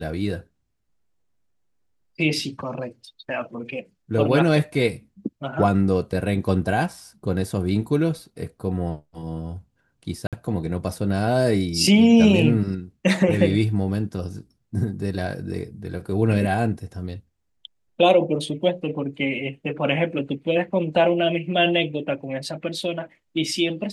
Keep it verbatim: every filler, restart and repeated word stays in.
la vida. Sí, sí, correcto. O sea, porque, Lo porque bueno las... es que Ajá. cuando te reencontrás con esos vínculos, es como como quizás como que no pasó nada y, y Sí, también revivís momentos de la, de, de lo que uno era antes también. claro, por supuesto, porque, este, por ejemplo, tú puedes contar una misma anécdota con esa persona y siempre